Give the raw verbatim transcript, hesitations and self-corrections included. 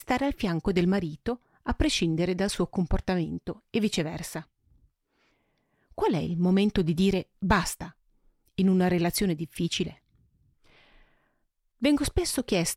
stare al fianco del marito a prescindere dal suo comportamento e viceversa. Qual è il momento di dire basta in una relazione difficile? Vengo spesso chiesta